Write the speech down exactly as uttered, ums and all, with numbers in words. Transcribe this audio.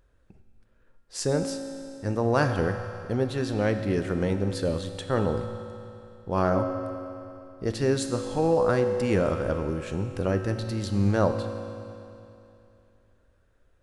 Since, in the latter, images and ideas remain themselves eternally, while it is the whole idea of evolution that identities melt